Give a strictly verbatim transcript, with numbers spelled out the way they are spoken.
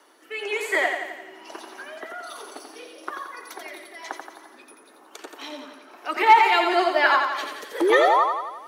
being used to. Okay, I will now.